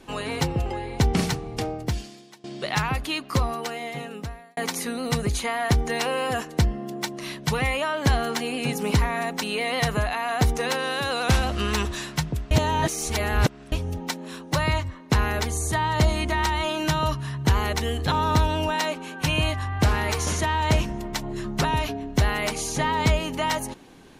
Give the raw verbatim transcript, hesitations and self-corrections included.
But I keep going back to the chapter where your love leaves me happy ever after. Mm. Yes, yeah. Where I reside, I know I belong right here by your side, right by your side. That's